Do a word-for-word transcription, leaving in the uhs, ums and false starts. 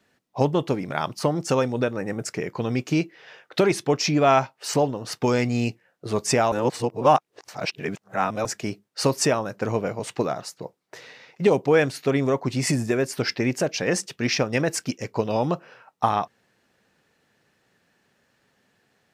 hodnotovým rámcom celej modernej nemeckej ekonomiky, ktorý spočíva v slovnom spojení sociálne sociálne trhové hospodárstvo. Ide o pojem, s ktorým v roku tisícdeväťstoštyridsaťšesť prišiel nemecký ekonóm a